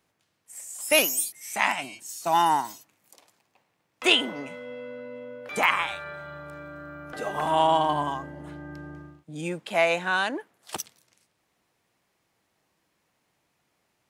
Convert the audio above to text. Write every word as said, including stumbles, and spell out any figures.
Sing, sang, song. Ding, dang, dong. U K, hun?